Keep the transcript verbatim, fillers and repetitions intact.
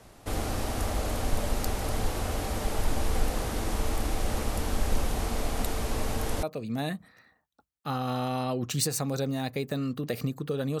To víme a učí se samozřejmě nějaký ten, tu techniku toho daného